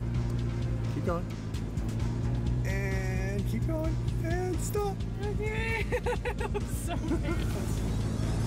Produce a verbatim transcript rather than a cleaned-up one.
Keep going. And keep going. And stop. Okay. That was so painful.